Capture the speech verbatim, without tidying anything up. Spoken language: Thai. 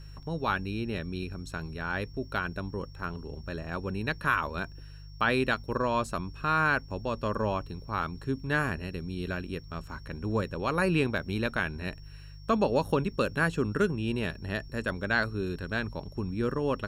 เมื่อวานนี้เนี่ยมีคำสั่งย้ายผู้การตำรวจทางหลวงไปแล้ววันนี้นักข่าวอะไปดักรอสัมภาษณ์ผบตรถึงความคืบหน้านะเดี๋ยวมีรายละเอียดมาฝากกันด้วยแต่ว่าไล่เรียงแบบนี้แล้วกันนะต้องบอกว่าคนที่เปิดหน้าชนเรื่องนี้เนี่ยนะฮะถ้าจำกันได้ก็คือทางด้านของคุณวิโรจน์